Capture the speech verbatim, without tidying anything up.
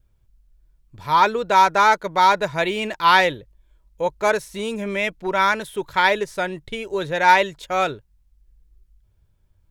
भालु दादाक बाद हरिन आयल, ओकर सिङ्घमे पुरान सुखाएल सण्ठी ओझराएल छल।